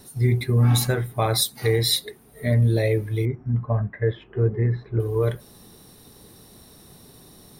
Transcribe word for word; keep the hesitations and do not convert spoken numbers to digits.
The tunes are fast-paced and lively, in contrast to the slower